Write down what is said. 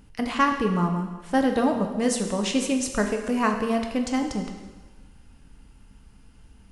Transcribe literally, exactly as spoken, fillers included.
And happy, Mama. Fleda don't look miserable. She seems perfectly happy and contented.